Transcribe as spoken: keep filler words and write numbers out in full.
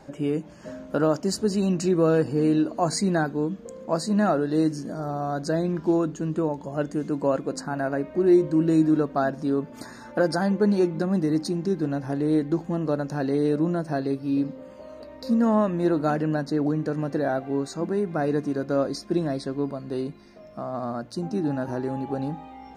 थिए र त्यसपछि इन्ट्री भयो हेल असिनाको। असिनाहरूले जाइन्टको जुन त्यो घर थियो त्यो घरको छानालाई पुरै दुलै दुलो पारिदियो र जाइन्ट पनि एकदमै धेरै चिन्तित हुन थाले, दुखमन गर्न थाले, रुन थाले कि किन मेरो गार्डनमा चाहिँ विन्टर मात्रै आएको, सबै बाहिरतिर त स्प्रिङ आइसक्यो भन्दै चिन्तित हुन थाले उनी पनि।